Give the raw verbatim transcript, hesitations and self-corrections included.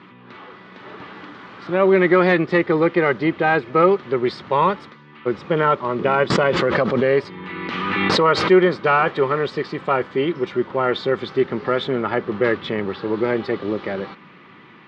So now we're going to go ahead and take a look at our deep dives boat, the Response. It's been out on dive site for a couple days. So our students dive to one hundred sixty-five feet, which requires surface decompression in a hyperbaric chamber. So we'll go ahead and take a look at it.